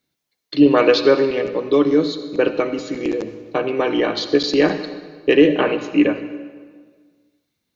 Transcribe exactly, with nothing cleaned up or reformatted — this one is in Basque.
Klima desberdinen ondorioz bertan bizi diren animalia-espezieak ere anitz dira.